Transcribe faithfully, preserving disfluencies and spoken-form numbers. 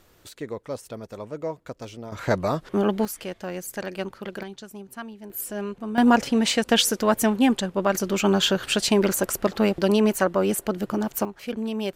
Lubuskiego Klastra Metalowego Katarzyna Heba. Lubuskie to jest region, który graniczy z Niemcami, więc my martwimy się też sytuacją w Niemczech, bo bardzo dużo naszych przedsiębiorstw eksportuje do Niemiec albo jest podwykonawcą firm niemieckich.